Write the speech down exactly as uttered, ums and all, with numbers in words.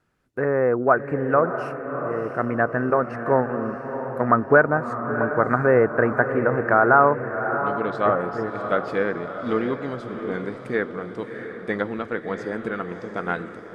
eh, walking lunge, eh, caminata en lunge con, con mancuernas, con mancuernas de treinta kilos de cada lado. No, pero sabes, Este, está chévere. Lo único que me sorprende es que de pronto tengas una frecuencia de entrenamiento tan alta.